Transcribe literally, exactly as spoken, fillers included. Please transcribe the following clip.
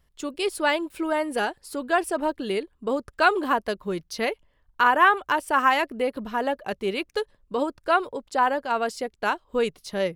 चूँकि swine influenza सुग्गरसभक लेल बहुत कम घातक होइत छै, आराम आ सहायक देखभालक अतिरिक्त बहुत कम उपचारक आवश्यकता होइत छै।